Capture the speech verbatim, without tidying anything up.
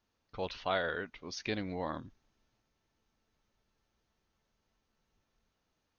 Caught fire, it was getting warm.